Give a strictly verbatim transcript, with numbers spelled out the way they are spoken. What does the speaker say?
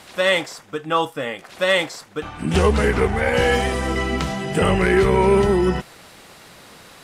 Thanks, but no thanks. Thanks, but... Dummy, dummy, dummy, oh.